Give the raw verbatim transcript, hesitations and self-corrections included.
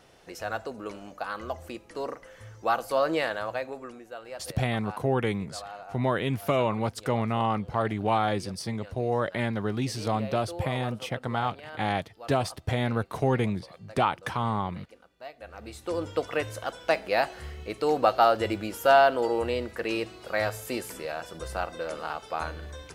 Di sana tuh belum ke-unlock fitur Warsolnya, nah makanya gue belum bisa lihat. Japan ya, Recordings. For more info on what's going on party-wise in Singapore and the releases on Dustpan, check them out at dustpan recordings dot com. Dan abis itu untuk crit attack ya, itu bakal jadi bisa nurunin crit resist ya sebesar delapan